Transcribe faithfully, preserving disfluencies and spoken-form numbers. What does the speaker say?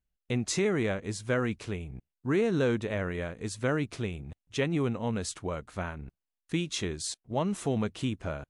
Interior is very clean. Rear load area is very clean, genuine honest work van. Features: one former keeper,